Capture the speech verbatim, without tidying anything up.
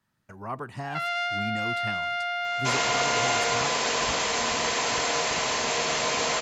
At Robert Half, we know talent. Visit Robert Half dot com.